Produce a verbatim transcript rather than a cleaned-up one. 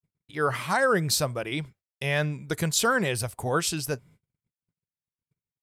you're hiring somebody, and the concern is, of course, is that